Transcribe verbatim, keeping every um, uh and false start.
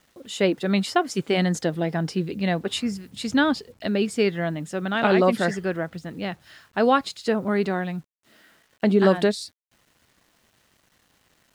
shaped. I mean, she's obviously thin and stuff like on T V, you know, but she's she's not emaciated or anything. So I mean, I, I, I think her. she's a good represent. Yeah, I watched Don't Worry, Darling, and you and loved it.